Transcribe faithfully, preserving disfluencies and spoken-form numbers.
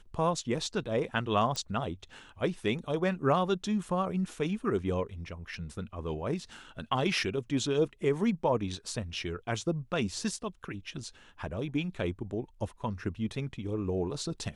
past yesterday and last night, I think I went rather too far in favour of your injunctions than otherwise, and I should have deserved everybody's censure as the basest of creatures had I been capable of contributing to your lawless attempt.